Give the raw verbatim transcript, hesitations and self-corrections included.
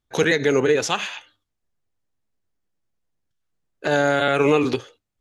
كوريا الجنوبية صح؟ آه رونالدو.